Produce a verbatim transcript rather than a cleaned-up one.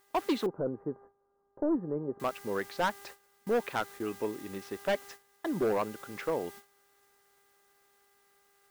Of these alternatives, poisoning is much more exact, more calculable in its effect, and more under control.